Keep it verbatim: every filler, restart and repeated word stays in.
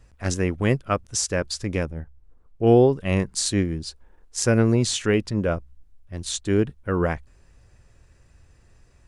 As they went up the steps together, old Aunt Suze suddenly straightened up and stood erect.